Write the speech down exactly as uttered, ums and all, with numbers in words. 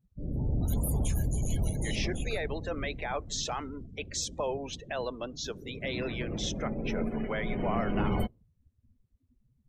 You should be able to make out some exposed elements of the alien structure from where you are now.